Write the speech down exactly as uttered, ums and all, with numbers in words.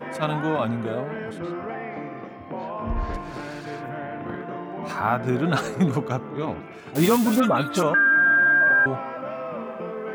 사는 거 아닌가요? 다들은 아닌 것 같고요. 이런 분들 많죠.